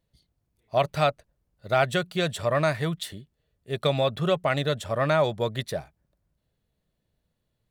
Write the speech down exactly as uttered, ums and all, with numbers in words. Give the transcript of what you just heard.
ଅର୍ଥାତ୍, ରାଜକୀୟ ଝରଣା ହେଉଛି ଏକ ମଧୁର ପାଣିର ଝରଣା ଓ ବଗିଚା ।